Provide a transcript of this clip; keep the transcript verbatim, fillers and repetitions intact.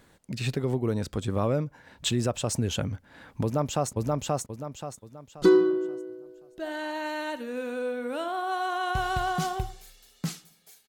gdzie się tego w ogóle nie spodziewałem, czyli za Przasnyszem. Bo znam Przasny, bo znam Przasny, bo znam Przasny, bo znam Przasny, bo znam Przasny, bo znam Przasny. Better off